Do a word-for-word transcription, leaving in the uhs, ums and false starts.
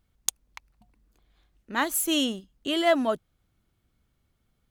Masi ilemot